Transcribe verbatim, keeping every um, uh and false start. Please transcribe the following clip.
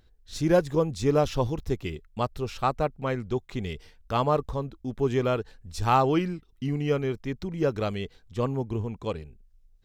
সিরাজগঞ্জ জেলা শহর থেকে মাত্র সাত আট মাইল দক্ষিণে কামারখন্দ উপজেলার ঝাঐল ইউনিয়নের তেঁতুলিয়া গ্রামে জন্মগ্রহণ করেন